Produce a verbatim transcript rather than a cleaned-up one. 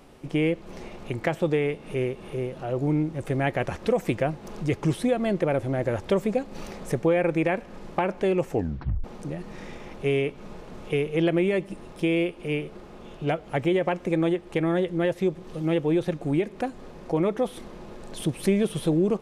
Que en caso de eh, eh, alguna enfermedad catastrófica, y exclusivamente para enfermedad catastrófica, se puede retirar parte de los fondos. ¿Ya? Eh, eh, en la medida que, que eh, la, aquella parte que, no haya, que no, haya, no, haya sido, no haya podido ser cubierta con otros subsidios o seguros